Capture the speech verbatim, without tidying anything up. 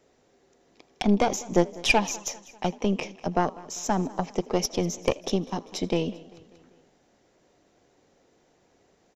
And that's the trust, I think, about some of the questions that came up today.